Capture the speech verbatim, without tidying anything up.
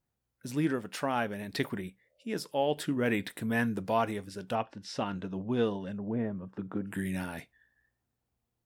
As leader of a tribe in antiquity, he is all too ready to commend the body of his adopted son to the will and whim of the good Green Eye.